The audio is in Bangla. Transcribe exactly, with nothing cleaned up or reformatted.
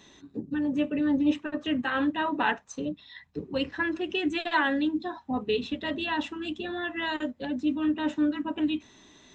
মানে যে পরিমাণ জিনিসপত্রের দামটাও বাড়ছে, তো ওইখান থেকে যে আর্নিংটা হবে সেটা দিয়ে আসলে কি আমার জীবনটা সুন্দরভাবে